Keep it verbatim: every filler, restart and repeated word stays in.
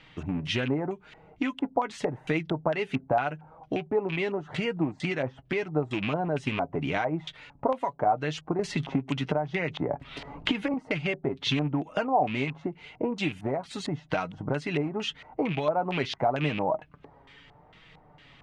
do Rio de Janeiro e o que pode ser feito para evitar ou pelo menos reduzir as perdas humanas e materiais provocadas por esse tipo de tragédia, que vem se repetindo anualmente em diversos estados brasileiros, embora numa escala menor.